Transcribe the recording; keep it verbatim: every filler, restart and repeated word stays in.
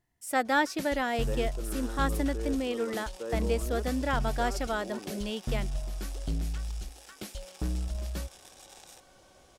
സദാശിവരായയ്ക്ക് സിംഹാസനത്തിന്മേലുള്ള തന്റെ സ്വതന്ത്ര അവകാശവാദം ഉന്നയിക്കാൻ